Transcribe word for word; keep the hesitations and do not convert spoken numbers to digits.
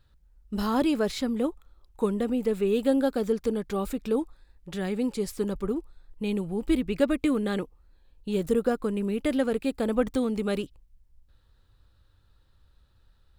భారీ వర్షంలో కొండ మీద వేగంగా కదులుతున్న ట్రాఫిక్లో డ్రైవింగ్ చేస్తున్నప్పుడు నేను ఊపిరి బిగపట్టి ఉన్నాను, ఎదురుగా కొన్ని మీటర్ల వరకే కనబడుతూ ఉంది మరి.